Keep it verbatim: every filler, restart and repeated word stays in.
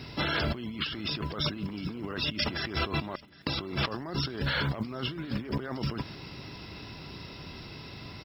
появившиеся в последние дни в российских средствах массовой информации, обнажили две прямо